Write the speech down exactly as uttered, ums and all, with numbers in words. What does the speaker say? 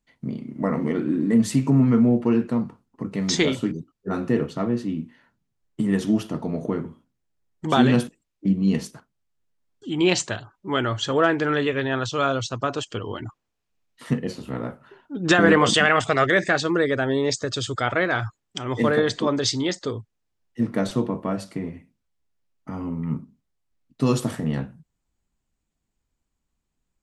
Mi- bueno, el- en sí cómo me muevo por el campo, porque en mi Sí, caso yo soy delantero, ¿sabes? Y, y les gusta cómo juego. Soy una vale. especie de Iniesta. Iniesta. Bueno, seguramente no le llegue ni a la suela de los zapatos, pero bueno. Eso es verdad. Ya Pero veremos, ya veremos cuando crezcas, hombre, que también Iniesta ha hecho su carrera. A lo el mejor eres tú caso, Andrés Iniesto. el caso, papá, es que am, todo está genial.